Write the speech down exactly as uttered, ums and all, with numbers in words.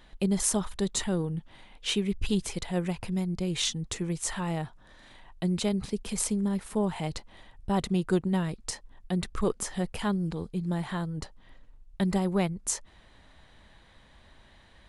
In a softer tone, she repeated her recommendation to retire, and gently kissing my forehead, bade me good night, and put her candle in my hand, and I went.